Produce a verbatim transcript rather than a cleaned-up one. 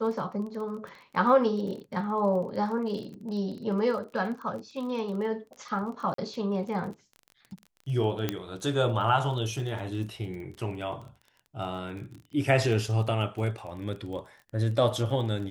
多少分钟，然后你然后然后你你有没有短跑的训练，有没有长跑的训练这样子？有的有的，这个马拉松的训练还是挺重要的。呃，一开始的时候当然不会跑那么多，但是到之后呢，你